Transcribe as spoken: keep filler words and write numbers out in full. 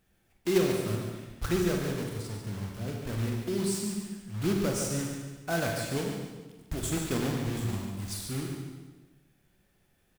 Et enfin, préserver votre santé mentale permet aussi de passer à l'action pour ceux qui en ont besoin. Et ce,